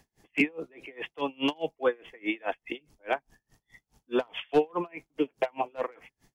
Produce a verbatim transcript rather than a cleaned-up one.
de que esto no puede seguir así, ¿verdad? La forma en que aplicamos la reforma